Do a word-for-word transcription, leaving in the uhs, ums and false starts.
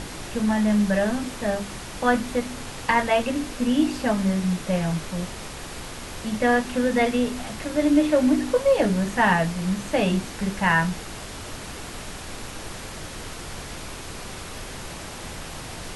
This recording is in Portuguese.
que uma lembrança pode ser alegre e triste ao mesmo tempo. Então aquilo dali, aquilo dali mexeu muito comigo, sabe? Não sei explicar.